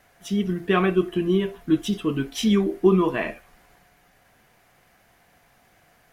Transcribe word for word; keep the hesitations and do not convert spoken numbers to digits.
lui permet d'obtenir le titre de Kyo honoraire.